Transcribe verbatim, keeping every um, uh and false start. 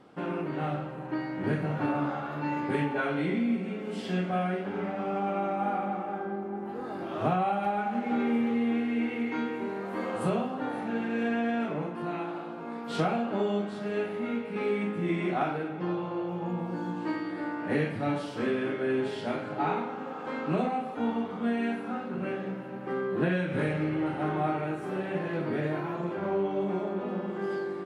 שעות שחיכיתי על ראש, איך השמש שקעה לא רחוק מחדרי, לבין המרצה והראש.